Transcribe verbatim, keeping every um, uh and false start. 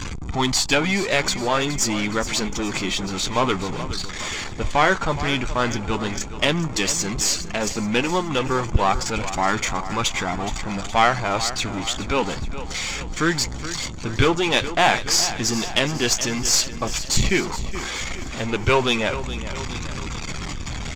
Points W, X, Y, and Z represent the locations of some other buildings. The fire company defines a building's M distance as the minimum number of blocks that a fire truck must travel from the firehouse to reach the building. For example, the building at X is an M distance of two, and the building at